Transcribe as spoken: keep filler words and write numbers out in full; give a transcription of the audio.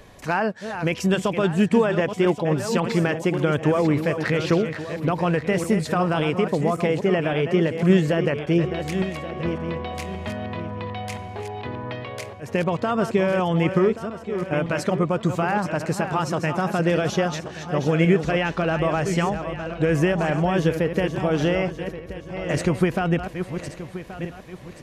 mais qui ne sont pas du tout adaptés aux conditions climatiques d'un toit où il fait très chaud. Donc, on a testé différentes variétés pour voir quelle était la variété la plus adaptée. C'est important parce qu'on est peu, euh, parce qu'on ne peut pas tout faire, parce que ça prend un certain temps de faire des recherches. Donc, on est lieu de travailler en collaboration, de dire, ben moi, je fais tel projet, est-ce que vous pouvez faire des...